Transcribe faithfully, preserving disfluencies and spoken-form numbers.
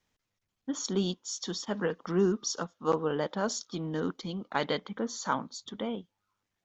This leads to several groups of vowel letters denoting identical sounds today.